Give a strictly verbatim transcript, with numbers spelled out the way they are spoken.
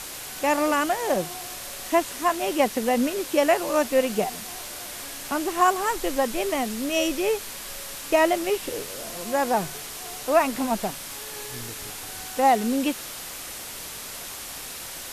yaralanıb, xəstəxanaya gətiriblər, milisiyələr ona görə gəlin. Ancaq hal-hazırda deməm, meydi gəlinmiş rəza, o enkamata. Bəli, Mingəçevir.